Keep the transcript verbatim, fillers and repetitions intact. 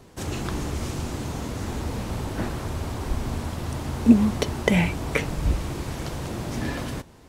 Old deck.